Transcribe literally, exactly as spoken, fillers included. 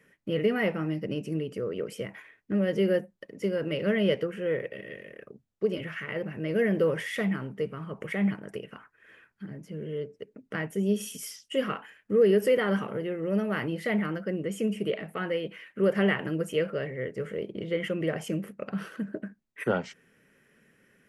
你另外一方面肯定精力就有限。那么这个这个每个人也都是，不仅是孩子吧，每个人都有擅长的地方和不擅长的地方。啊，就是把自己最好，如果一个最大的好处就是，如果能把你擅长的和你的兴趣点放在，如果他俩能够结合，是就是人生比较幸福了。是啊，是。